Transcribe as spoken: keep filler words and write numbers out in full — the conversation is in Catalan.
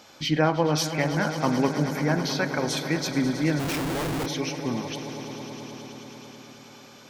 Girava l'esquena amb la confiança que els fets vindrien en suport dels seus pronòstics.